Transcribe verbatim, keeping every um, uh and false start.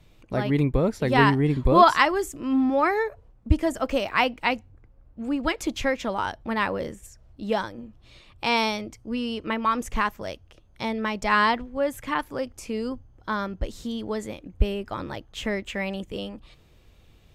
Like, like reading books? Like, yeah. were you reading books? Well, I was more because, okay, I, I, we went to church a lot when I was young. And we, my mom's Catholic. And my dad was Catholic, too. Um, but he wasn't big on, like, church or anything.